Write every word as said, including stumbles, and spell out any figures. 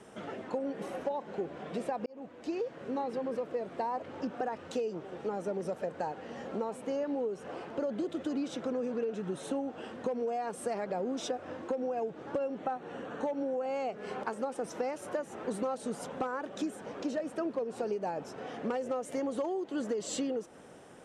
com foco de saber o que nós vamos ofertar e para quem nós vamos ofertar. Nós temos produto turístico no Rio Grande do Sul, como é a Serra Gaúcha, como é o Pampa, como é as nossas festas, os nossos parques, que já estão consolidados. Mas nós temos outros destinos